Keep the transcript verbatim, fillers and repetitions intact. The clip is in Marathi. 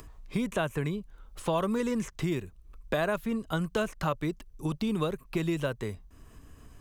ही चाचणी फॉर्मेलिन स्थिर, पॅराफिन अंतहस्थापित ऊतींवर केली जाते.